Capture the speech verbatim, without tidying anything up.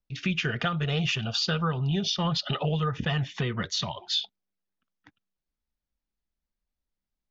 It featured a combination of several new songs and older fan favorite songs.